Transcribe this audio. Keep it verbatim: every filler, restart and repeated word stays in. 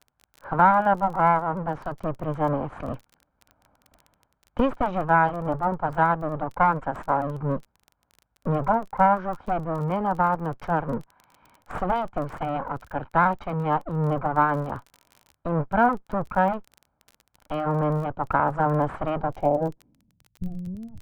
Hvala bogovom, da so te prizanesli. Tiste živali ne bom pozabil do konca svojih dni. Njegov kožuh je bil nenavadno črn, svetil se je od krtačenja in negovanja. In prav tukaj, Evmen je pokazal na sredo čevlj,